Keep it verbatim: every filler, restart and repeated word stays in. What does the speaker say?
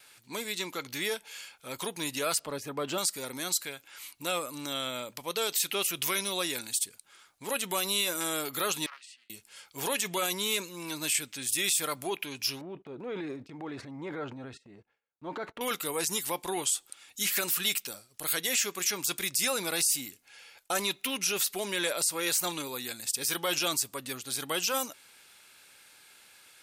Мы видим, как две крупные диаспоры, азербайджанская и армянская, попадают в ситуацию двойной лояльности. Вроде бы они граждане России, вроде бы они, значит, здесь работают, живут, ну или тем более, если не граждане России. Но как только возник вопрос их конфликта, проходящего причем за пределами России, они тут же вспомнили о своей основной лояльности. Азербайджанцы поддерживают Азербайджан.